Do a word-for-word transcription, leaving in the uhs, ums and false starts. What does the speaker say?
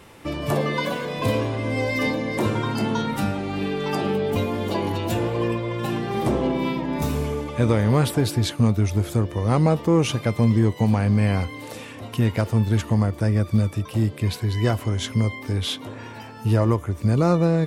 Εδώ είμαστε στις συχνότητες του δεύτερου προγράμματος, εκατόν δύο κόμμα εννέα και εκατόν τρία κόμμα επτά για την Αττική και στις διάφορες συχνότητες για ολόκληρη την Ελλάδα.